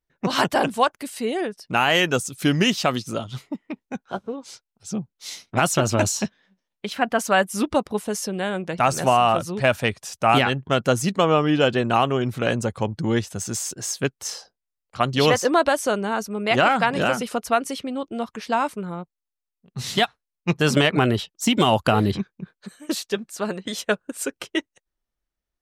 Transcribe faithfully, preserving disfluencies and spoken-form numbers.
Boah, hat da ein Wort gefehlt? Nein, das für mich, habe ich gesagt. Ach so. Ach so. Was, was, was? Ich fand, das war jetzt super professionell. Und gleich das war Versuch. Perfekt. Da, ja. nennt man, da sieht man mal wieder, der Nano-Influencer kommt durch. Das ist, es wird grandios. Ich werde immer besser, ne? Also man merkt ja, auch gar nicht, ja. dass ich vor zwanzig Minuten noch geschlafen habe. Ja, das merkt man nicht. Sieht man auch gar nicht. Stimmt zwar nicht, aber ist okay.